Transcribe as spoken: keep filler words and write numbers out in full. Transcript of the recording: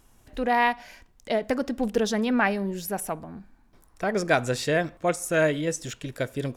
które tego typu wdrożenie mają już za sobą. Tak, zgadza się. W Polsce jest już kilka firm,